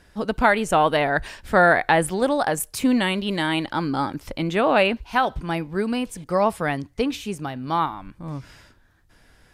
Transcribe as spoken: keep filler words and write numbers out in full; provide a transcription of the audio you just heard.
The party's all there for as little as two ninety-nine a month. Enjoy. Help, my roommate's girlfriend thinks she's my mom. Oof.